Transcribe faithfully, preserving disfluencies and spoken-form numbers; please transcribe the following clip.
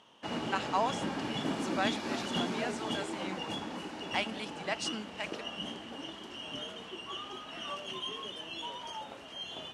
nach außen. Zum Beispiel ist es bei mir so, dass ich eigentlich die letzten Päckchen